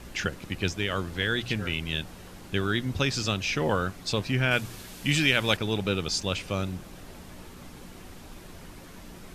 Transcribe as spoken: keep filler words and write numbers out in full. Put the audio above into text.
trick because they are very convenient. Sure. There were even places on shore. So if you had, usually you have like a little bit of a slush fund